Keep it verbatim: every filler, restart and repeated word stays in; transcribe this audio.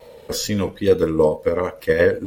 Persino Pia dell'Opera, che è